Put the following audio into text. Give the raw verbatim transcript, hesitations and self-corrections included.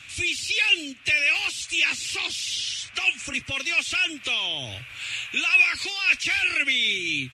Oficiante de hostias sos, Dumfries, por Dios santo. La bajó a Cherby.